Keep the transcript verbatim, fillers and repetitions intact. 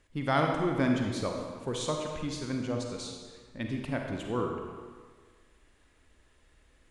He vowed to avenge himself for such a piece of injustice, and he kept his word.